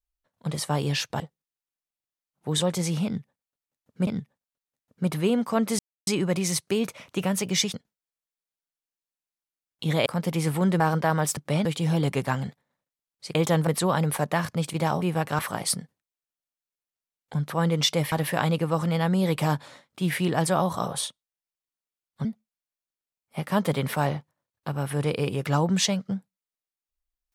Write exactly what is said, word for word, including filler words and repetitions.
Und es war ihr Spall. Wo sollte sie hin? Mit, mit wem konnte sie über dieses Bild die ganze Geschichte... Ihre konnte diese Wunde waren damals Ben durch die Hölle gegangen. Sie Eltern mit so einem Verdacht nicht wieder auf die Graf reißen. Und Freundin Steff hatte für einige Wochen in Amerika, die fiel also auch aus. Und? Er kannte den Fall, aber würde er ihr Glauben schenken?